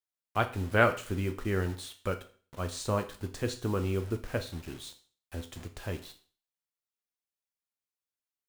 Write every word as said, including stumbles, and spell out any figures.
I can vouch for the appearance, but I cite the testimony of the passengers as to the taste.